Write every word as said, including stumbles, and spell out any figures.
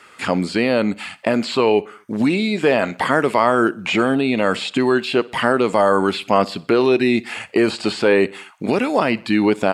comes in. And so we then, part of our journey and our stewardship, part of our responsibility is to say, what do I do with that